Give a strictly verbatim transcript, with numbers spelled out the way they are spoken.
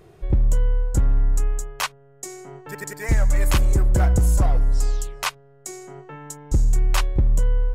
Damn, S T M got the sauce.